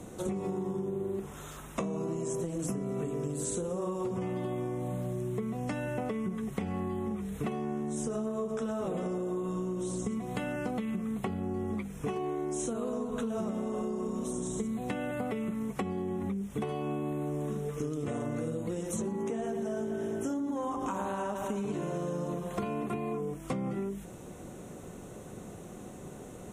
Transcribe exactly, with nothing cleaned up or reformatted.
All these things that make me so, so close, so close. The longer we're together, the more I feel.